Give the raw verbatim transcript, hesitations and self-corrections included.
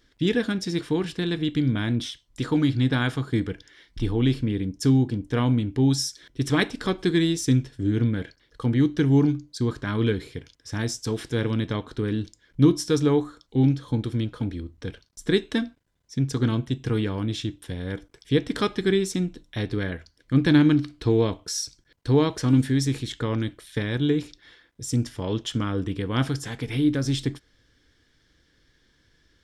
Viren können Sie sich vorstellen wie beim Mensch. Die komme ich nicht einfach über. Die hole ich mir im Zug, im Tram, im Bus. Die zweite Kategorie sind Würmer. Der Computerwurm sucht auch Löcher. Das heisst, Software, die nicht aktuell nutzt das Loch und kommt auf meinen Computer. Das dritte sind sogenannte trojanische Pferde. Die vierte Kategorie sind Adware. Und dann haben wir Toax. Toax an und für sich ist gar nicht gefährlich. Es sind Falschmeldungen, die einfach sagen, hey, das ist der